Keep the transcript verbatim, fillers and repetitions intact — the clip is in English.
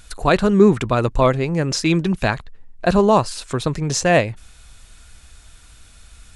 quite unmoved by the parting and seemed, in fact, at a loss for something to say.